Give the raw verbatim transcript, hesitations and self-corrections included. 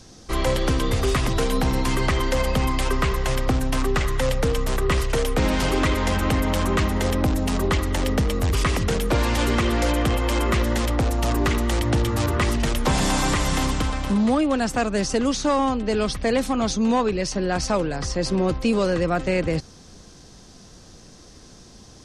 Muy buenas tardes. El uso de los teléfonos móviles en las aulas es motivo de debate de